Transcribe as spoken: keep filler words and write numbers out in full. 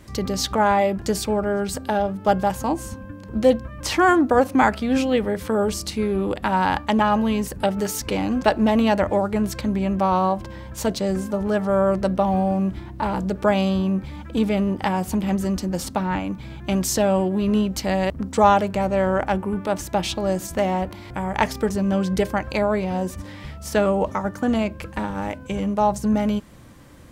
to describe disorders of blood vessels. The term birthmark usually refers to uh, anomalies of the skin, but many other organs can be involved, such as the liver, the bone, uh, the brain, even uh, sometimes into the spine. And so we need to draw together a group of specialists that are experts in those different areas. So our clinic uh, involves many